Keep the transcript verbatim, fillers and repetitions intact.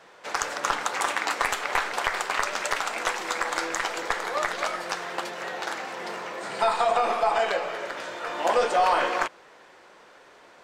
On a dime.